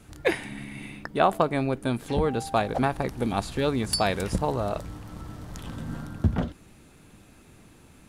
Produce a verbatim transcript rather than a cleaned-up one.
Y'all fucking with them Florida spiders. Matter of fact, them Australian spiders. Hold up.